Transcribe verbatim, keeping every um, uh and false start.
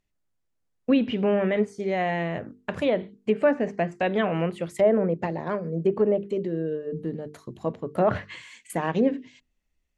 Oui, puis bon, même si euh, après, il y a des fois, ça se passe pas bien, on monte sur scène, on n'est pas là, on est déconnecté de, de notre propre corps, ça arrive.